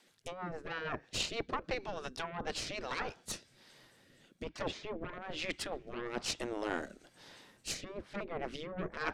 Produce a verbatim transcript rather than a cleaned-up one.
is that she put people in the door that she liked because she wanted you to watch and learn. She figured if you were